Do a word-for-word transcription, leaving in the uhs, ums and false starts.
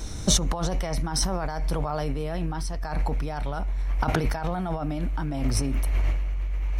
Suposa que és massa barat trobar la idea i massa car copiar-la, aplicar-la novament amb èxit.